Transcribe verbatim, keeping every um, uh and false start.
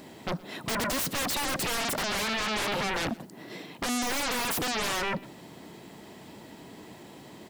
where the dispatcher returns a nine one one hang-up. In more ways than one,